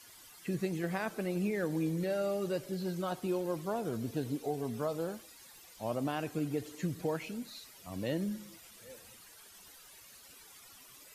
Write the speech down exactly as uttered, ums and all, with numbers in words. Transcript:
Two things are happening here. We know that this is not the older brother, because the older brother automatically gets two portions. Amen.